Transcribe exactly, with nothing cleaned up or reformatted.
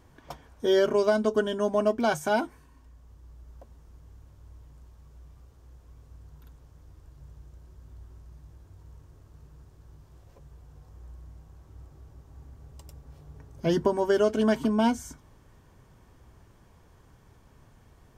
eh, rodando con el nuevo monoplaza. Ahí podemos ver otra imagen más.